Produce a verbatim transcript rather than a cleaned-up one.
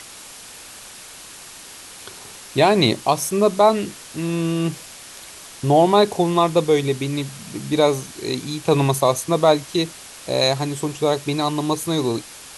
Yani aslında ben hmm, normal konularda böyle beni biraz e, iyi tanıması aslında belki e, hani sonuç olarak beni anlamasına yol